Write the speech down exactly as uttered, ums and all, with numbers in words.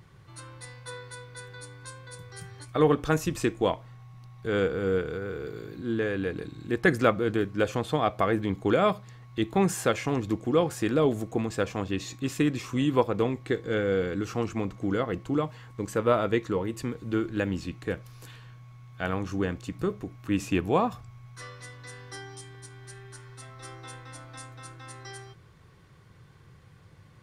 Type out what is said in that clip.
Alors, le principe, c'est quoi? euh, les, les, les textes de la, de, de la chanson apparaissent d'une couleur, et quand ça change de couleur, c'est là où vous commencez à changer. Essayez de suivre donc euh, le changement de couleur et tout là. Donc, ça va avec le rythme de la musique. Allons jouer un petit peu pour que vous puissiez voir.